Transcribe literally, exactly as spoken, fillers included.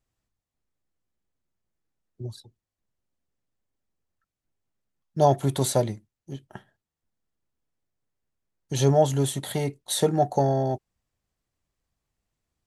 Non, plutôt salé. Je mange le sucré seulement quand...